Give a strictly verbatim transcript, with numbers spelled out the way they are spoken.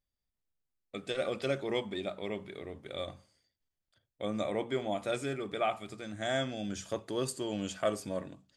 قلت لك قلت لك اوروبي، لا اوروبي اوروبي اه. قلنا اوروبي ومعتزل وبيلعب في توتنهام ومش خط وسط ومش حارس مرمى.